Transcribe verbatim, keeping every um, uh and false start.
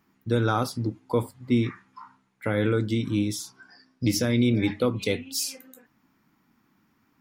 The last book of the trilogy is "Designing with Objects".